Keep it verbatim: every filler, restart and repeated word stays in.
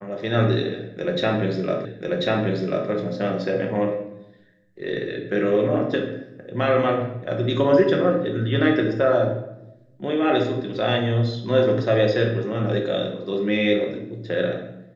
a la final de, de la Champions, de la, de la Champions de la próxima semana sea mejor. Eh, pero no, che, mal, mal. Y como has dicho, ¿no? El United está muy mal estos últimos años, no es lo que sabía hacer, pues, ¿no? En la década de los dos mil, donde pucha, era